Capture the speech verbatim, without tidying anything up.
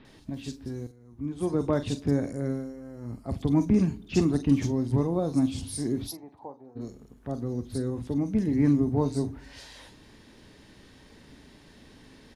Значить, внизу ви бачите автомобіль. Чим закінчувалась борова? Значить, всі, всі відходи падали в цей автомобіль, і він вивозив